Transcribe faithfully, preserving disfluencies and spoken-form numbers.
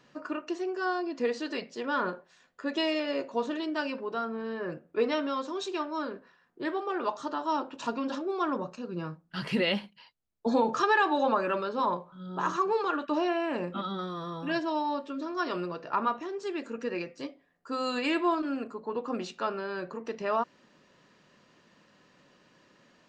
아 그렇게 생각이 될 수도 있지만 그게 거슬린다기보다는 왜냐면 성시경은 일본말로 막 하다가 또 자기 혼자 한국말로 막 해 그냥. 아, 그래? 어 카메라 보고 막 이러면서 막 어, 한국말로 또 해. 어, 어, 그래서 좀 상관이 없는 것 같아. 아마 편집이 그렇게 되겠지? 그 일본 그 고독한 미식가는 그렇게 대화